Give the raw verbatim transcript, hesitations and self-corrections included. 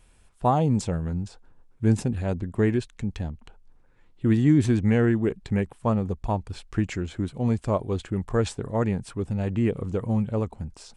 fine sermons, Vincent had the greatest contempt. He would use his merry wit to make fun of the pompous preachers whose only thought was to impress their audience with an idea of their own eloquence.